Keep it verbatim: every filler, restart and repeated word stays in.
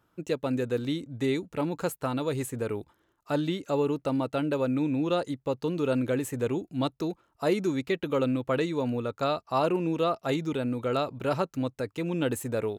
ಅಂತ್ಯ ಪಂದ್ಯದಲ್ಲಿ ದೇವ್ ಪ್ರಮುಖ ಸ್ಥಾನ ವಹಿಸಿದರು, ಅಲ್ಲಿ ಅವರು ತಮ್ಮ ತಂಡವನ್ನು ನೂರಾ ಇಪ್ಪತ್ತೊಂದು ರನ್ ಗಳಿಸಿದರು ಮತ್ತು ಐದು ವಿಕೆಟುಗಳನ್ನು ಪಡೆಯುವ ಮೂಲಕ ಆರುನೂರಾ ಐದು ರನ್ನುಗಳ ಬೃಹತ್ ಮೊತ್ತಕ್ಕೆ ಮುನ್ನಡೆಸಿದರು.